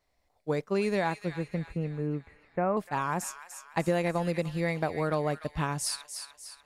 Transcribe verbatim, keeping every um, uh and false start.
quickly their acquisition team moved so fast. I feel like I've only been hearing about Wordle like the past